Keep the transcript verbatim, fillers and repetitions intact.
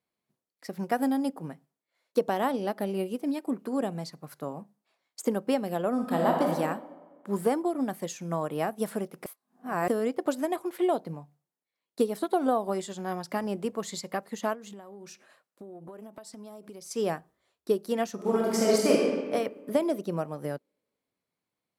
Ξαφνικά δεν ανήκουμε. Και παράλληλα καλλιεργείται μια κουλτούρα μέσα από αυτό, στην οποία μεγαλώνουν καλά παιδιά που δεν μπορούν να θέσουν όρια διαφορετικά. Α, θεωρείται πως δεν έχουν φιλότιμο. Και γι' αυτό το λόγο, ίσως να μας κάνει εντύπωση σε κάποιους άλλους λαούς που μπορεί να πας σε μια υπηρεσία και εκεί να σου πούν ότι ξέρεις τι, ε, δεν είναι δική μου αρμοδιότητα.